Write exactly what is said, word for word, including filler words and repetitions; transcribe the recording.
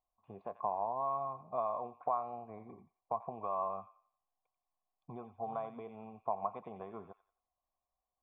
thì sẽ có uh, ông Quang thì Quang không ngờ, nhưng hôm nay bên phòng marketing đấy gửi cho